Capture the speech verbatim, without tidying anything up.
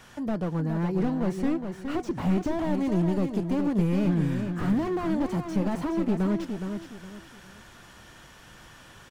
한다거나 이런 것을 하지 말자라는 의미가 있기 때문에 안 한다는 것 자체가 상호 비방을